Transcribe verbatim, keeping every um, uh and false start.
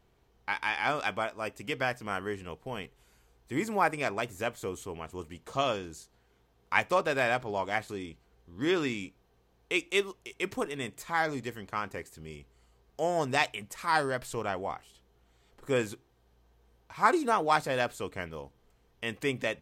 I, I, I, but like to get back to my original point, the reason why I think I liked this episode so much was because I thought that that epilogue actually really, it it it put an entirely different context to me on that entire episode I watched. Because how do you not watch that episode, Kendall, and think that